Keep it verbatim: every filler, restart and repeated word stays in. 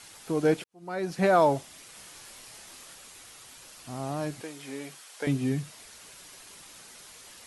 Tudo é tipo mais real. Ah, entendi. Entendi.